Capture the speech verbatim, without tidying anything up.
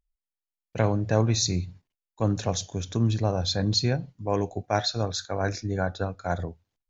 Pregunteu-li si, contra els costums i la decència, vol ocupar-se dels cavalls lligats al carro.